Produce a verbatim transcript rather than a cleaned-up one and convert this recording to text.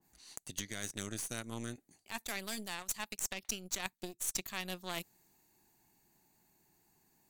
Did you guys notice that moment? After I learned that, I was half expecting Jack Boots to kind of like